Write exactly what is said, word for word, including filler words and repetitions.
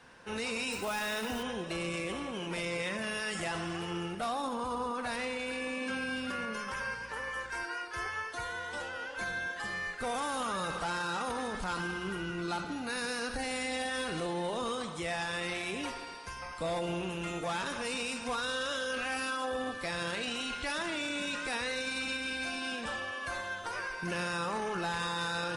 Ni quan điện mẹ dành đó đây, có tạo thành lãnh the lụa dài, cùng quả cây hoa rau cải trái cây. Nào là